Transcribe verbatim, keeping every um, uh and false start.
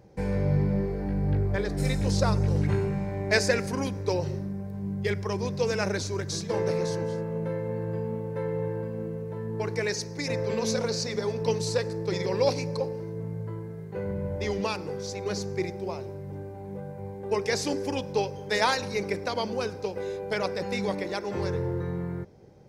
El Espíritu Santo es el fruto y el producto de la resurrección de Jesús. Porque el Espíritu no se recibe un concepto ideológico ni humano, sino espiritual. Porque es un fruto de alguien que estaba muerto, pero atestigua que ya no muere.